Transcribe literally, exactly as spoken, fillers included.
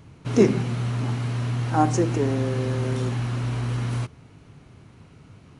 电啊，这个